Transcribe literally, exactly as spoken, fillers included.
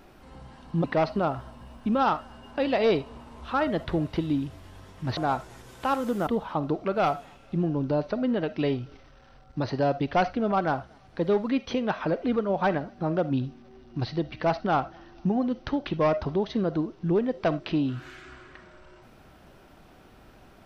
Makasna ima ay lae hai na thong thili masna taraduna tu hangdok laga imung nongda changminarak lei masida Vikas ki mamana kadobagi thengna halaklibano haina ngangdami masida Vikasna mungundu thukiba thodok sing adu loina tamki